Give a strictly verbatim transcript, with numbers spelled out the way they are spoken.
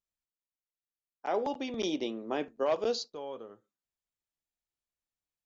I will be meeting my brother's daughter.